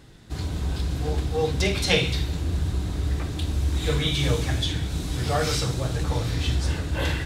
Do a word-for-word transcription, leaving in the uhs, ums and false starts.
will, will dictate the regiochemistry, regardless of what the coefficients are.